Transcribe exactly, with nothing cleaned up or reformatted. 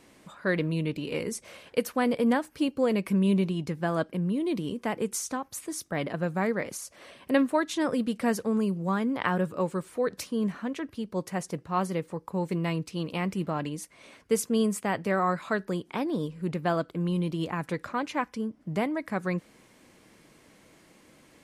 herd immunity is. It's when enough people in a community develop immunity that it stops the spread of a virus. And unfortunately, because only one out of over fourteen hundred people tested positive for covid nineteen antibodies, this means that there are hardly any who developed immunity after contracting, then recovering